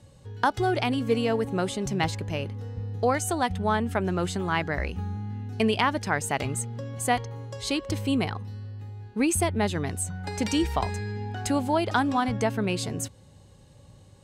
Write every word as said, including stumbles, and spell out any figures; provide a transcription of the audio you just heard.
Upload any video with motion to Meshcapade, or select one from the motion library. In the avatar settings, set Shape to Female. Reset Measurements to Default to avoid unwanted deformations.